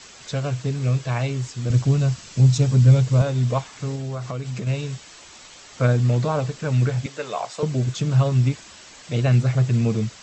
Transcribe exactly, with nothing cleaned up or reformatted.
تشغل فيلم لو انت عايز في البلكونه وانت شايف قدامك بقى البحر وحواليك جناين. فالموضوع على فكره مريح جدا للاعصاب، وبتشم هواء نضيف بعيد عن زحمه المدن.